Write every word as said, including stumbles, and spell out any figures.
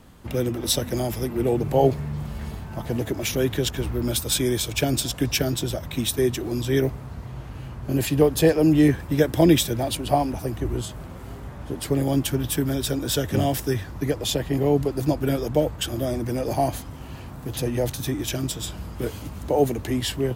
Playing about the second half, I think we'd hold the ball. I could look at my strikers because we missed a series of chances, good chances at a key stage at one zero. And if you don't take them, you, you get punished, and that's what's happened. I think it was, was it twenty-one, twenty-two minutes into the second half, they, they get the second goal, but they've not been out of the box. I don't think they've been out of the half. But uh, you have to take your chances. But, but over the piece, we're